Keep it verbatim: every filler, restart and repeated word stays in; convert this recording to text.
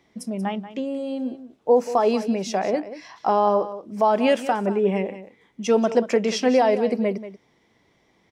में नाइनटीन ओ फाइव में शायद वॉरियर फैमिली है जो मतलब ट्रेडिशनली आयुर्वेदिक मेडिसिन